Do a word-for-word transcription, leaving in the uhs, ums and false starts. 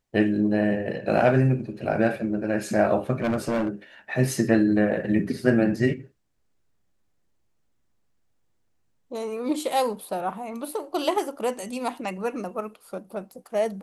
ال- الألعاب اللي أنت كنت بتلعبها في المدرسة، أو فاكرة مثلا حصة ال- الاقتصاد المنزلي؟ يعني مش قوي بصراحة، يعني بص كلها ذكريات قديمة، احنا كبرنا برضه، فالذكريات